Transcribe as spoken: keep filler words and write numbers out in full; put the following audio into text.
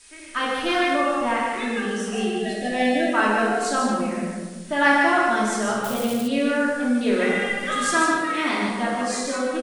I can't look back through these leaves, but I knew I wrote somewhere that I felt myself getting nearer and nearer to some end that was still